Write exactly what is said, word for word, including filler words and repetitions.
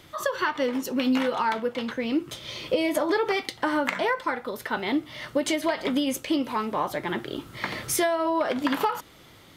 Also happens when you are whipping cream is a little bit of air particles come in, which is what these ping pong balls are going to be. So the faucet